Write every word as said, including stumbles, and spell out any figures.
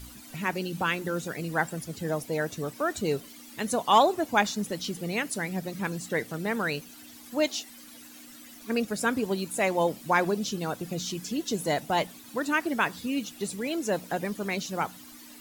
have any binders or any reference materials there to refer to. And so all of the questions that she's been answering have been coming straight from memory, which, I mean, for some people you'd say, well, why wouldn't she know it? Because she teaches it. But we're talking about huge, just reams of, of information about